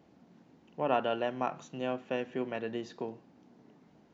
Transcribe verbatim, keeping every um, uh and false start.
what are the landmarks near Fairfield Methodist School